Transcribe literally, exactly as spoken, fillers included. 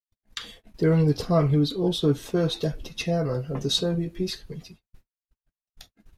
During the time he was also first deputy chairman of the Soviet Peace Committee.